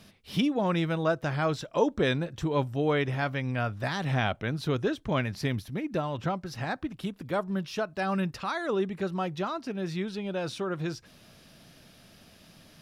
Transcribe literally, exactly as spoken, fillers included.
He won't even let the House open to avoid having uh, that happen. So at this point, it seems to me, Donald Trump is happy to keep the government shut down entirely because Mike Johnson is using it as sort of his